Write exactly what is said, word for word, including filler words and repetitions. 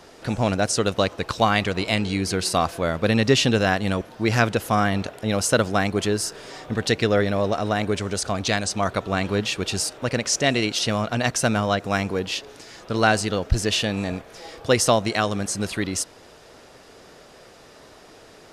component. That's sort of like the client or the end user software. But in addition to that, you know, we have defined, you know, a set of languages. In particular, you know, a, a language we're just calling Janus Markup Language, which is like an extended H T M L, an X M L-like language that allows you to position and place all the elements in the three D